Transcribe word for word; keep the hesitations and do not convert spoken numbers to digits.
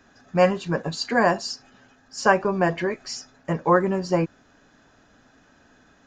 management of stress, psychometrics, and organization.